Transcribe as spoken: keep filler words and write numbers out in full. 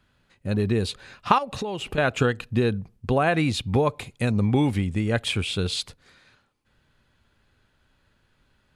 And it is. How close, Patrick, did Blatty's book and the movie, The Exorcist,